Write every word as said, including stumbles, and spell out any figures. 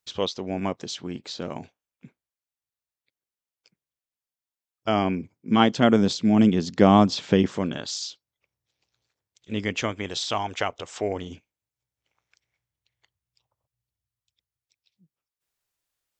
supposed to warm up this week, so um my title this morning is God's Faithfulness. And you can turn me to Psalm chapter forty.